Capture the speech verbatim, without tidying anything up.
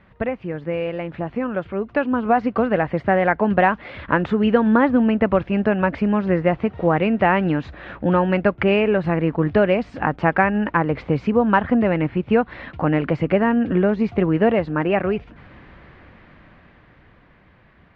Precios de la inflación. Los productos más básicos de la cesta de la compra han subido más de un veinte por ciento en máximos desde hace cuarenta años, un aumento que los agricultores achacan al excesivo margen de beneficio con el que se quedan los distribuidores. María Ruiz.